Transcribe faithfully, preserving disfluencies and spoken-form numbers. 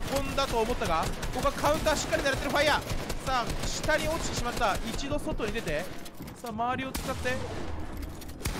飛んだと思ったが、ここはカウンターしっかり狙ってるファイヤー。さあ下に落ちてしまった。一度外に出て、さあ周りを使って